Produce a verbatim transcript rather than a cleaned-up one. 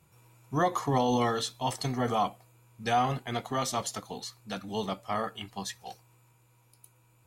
Rock rollers often drive up, down and across obstacles that would appear impossible.